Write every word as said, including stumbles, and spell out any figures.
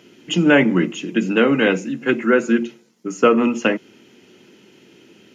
In Norwegian language it is known as Ipedresit, the southern sanctuary.